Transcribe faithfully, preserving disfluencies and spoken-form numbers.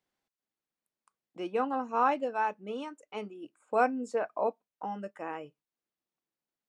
De jonge heide waard meand en dy fuorren se op oan de kei.